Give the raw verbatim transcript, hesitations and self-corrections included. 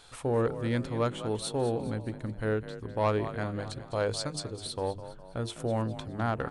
For the intellectual soul may be compared to the body animated by a sensitive soul as form to matter.